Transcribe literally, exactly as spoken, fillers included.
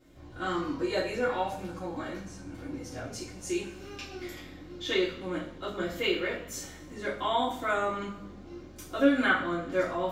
Um, but yeah, these are all from the coal mines. I'm gonna bring these down so you can see. Show you a couple of my favorites. These are all from, other than that one, they're all